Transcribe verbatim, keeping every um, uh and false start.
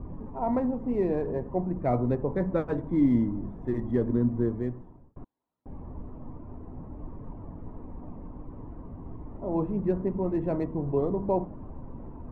Ah, mas assim, é, é complicado, né? Qualquer cidade que cedia grandes eventos. Ah, hoje em dia, sem planejamento urbano, qual-